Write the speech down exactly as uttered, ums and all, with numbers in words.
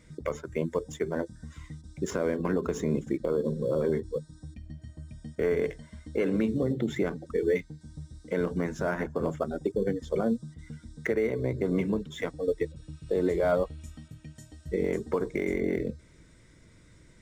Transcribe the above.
el pasatiempo adicional, que sabemos lo que significa ver un juego de béisbol. Eh, el mismo entusiasmo que ves en los mensajes con los fanáticos venezolanos, créeme que el mismo entusiasmo lo tiene el delegado, eh, porque